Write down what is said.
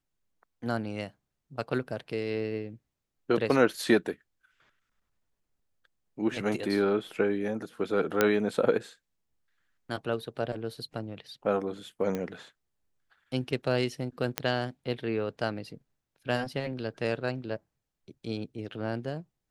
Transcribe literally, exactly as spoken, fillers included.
No, ni idea. Va a colocar que Voy a trece, poner siete. Ush, veintidós. veintidós, re bien. Después eh, re bien esa vez Un aplauso para los españoles. para los españoles. ¿En qué país se encuentra el río Támesis? Francia, Inglaterra, Ingla- I- Irlanda,